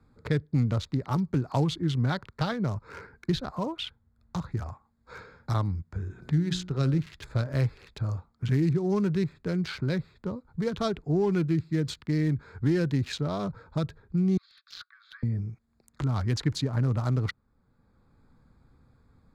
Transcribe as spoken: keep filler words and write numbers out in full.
Ketten, dass die Ampel aus ist, merkt keiner. Ist er aus? Ach ja. Ampel, düstere Lichtverächter, seh ich ohne dich denn schlechter? Werd halt ohne dich jetzt gehen, wer dich sah, hat nichts gesehen. Klar, jetzt gibt's die eine oder andere